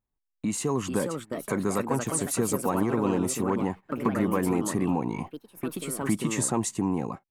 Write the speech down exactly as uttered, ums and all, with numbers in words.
и сел ждать, и сел ждать когда, когда закончатся все запланированные на сегодня погребальные церемонии. К пяти часам стемнело.